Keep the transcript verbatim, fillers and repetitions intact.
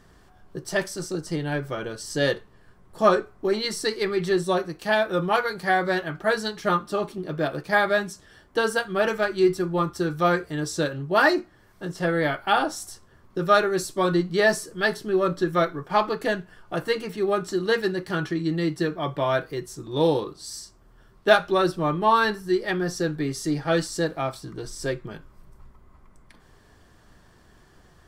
The Texas Latino voter said, quote, "When you see images like the, car the migrant caravan and President Trump talking about the caravans, does that motivate you to want to vote in a certain way?" Ontario asked. The voter responded, "Yes, it makes me want to vote Republican. I think if you want to live in the country, you need to abide its laws." "That blows my mind," the M S N B C host said after the segment.